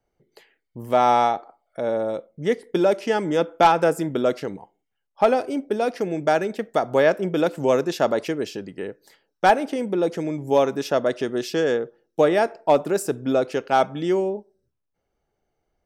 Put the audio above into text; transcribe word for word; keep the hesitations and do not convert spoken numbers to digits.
و یک بلاکی هم میاد بعد از این بلاک ما. حالا این بلاکمون برای اینکه باید این بلاک وارد شبکه بشه دیگه، برای اینکه این بلاکمون وارد شبکه بشه باید آدرس بلاک قبلی رو